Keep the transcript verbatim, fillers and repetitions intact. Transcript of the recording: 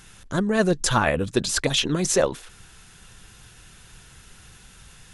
I'm rather tired of the discussion myself.